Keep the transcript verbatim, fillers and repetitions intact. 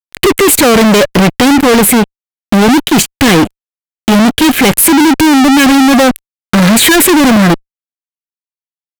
സ്റ്റോറിന്റെ return policy എനിക്കിഷ്ടായി. എനിക്ക് flexibility ഉണ്ടെന്നറിയുന്നത് ആശ്വാസകരമാണ്.